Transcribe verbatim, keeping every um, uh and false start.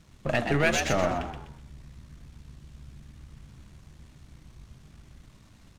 We're at the restaurant.